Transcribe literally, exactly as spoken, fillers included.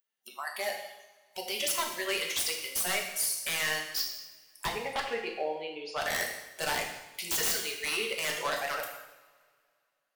market, but they just have really interesting insights, and I think it's actually the only newsletter that I consistently read, and or if I don't have